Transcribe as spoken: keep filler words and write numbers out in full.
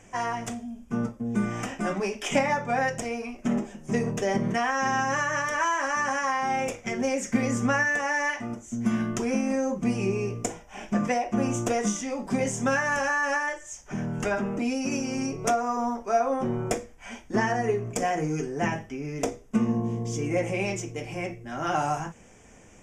And we kept burning through the night. And this Christmas will be a very special Christmas for me. Oh, oh. La do, la do, la do. Shake that hand, shake that hand, nah.